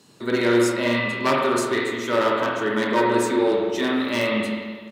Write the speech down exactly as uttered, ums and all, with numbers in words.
videos, and love the respect you show our country. May God bless you all. Jim and